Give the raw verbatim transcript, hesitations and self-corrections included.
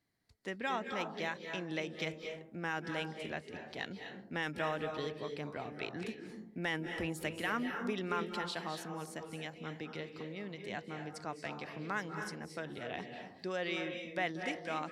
Det är bra att lägga inlägget med länk till artikeln med en bra rubrik och en bra bild. Men på Instagram vill man kanske ha som målsättning att man bygger ett community, att man vill skapa engagemang hos sina följare. Då är det ju väldigt bra